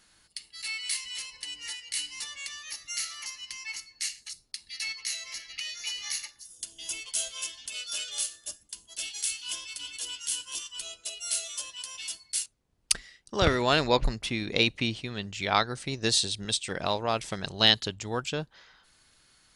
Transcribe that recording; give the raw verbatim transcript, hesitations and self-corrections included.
Hello everyone and welcome to A P Human Geography. This is Mister Elrod from Atlanta, Georgia.